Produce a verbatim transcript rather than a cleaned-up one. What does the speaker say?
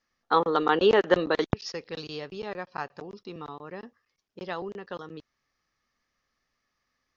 En la mania d'embellir-se que li havia agafat a última hora, era una calamitat.